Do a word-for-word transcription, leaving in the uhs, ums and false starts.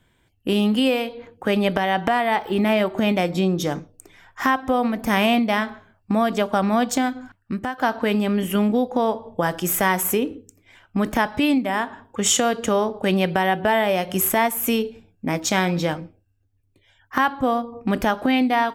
Iingie kwenye barabara inayokwenda Jinja. Hapo mtaenda moja kwa moja mpaka kwenye mzunguko wa Kisasi. Mtapinda kushoto kwenye barabara ya Kisasi na Chanja. Hapo mtakwenda